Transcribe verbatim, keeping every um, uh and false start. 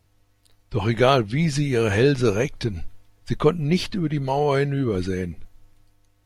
Doch egal wie sie ihre Hälse reckten, sie konnten nicht über die Mauer hinübersehen.